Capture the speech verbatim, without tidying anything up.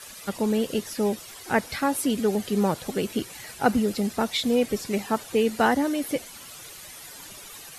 इलाकों में एक सौ अट्ठासी लोगों की मौत हो गई थी। अभियोजन पक्ष ने पिछले हफ्ते बारह में से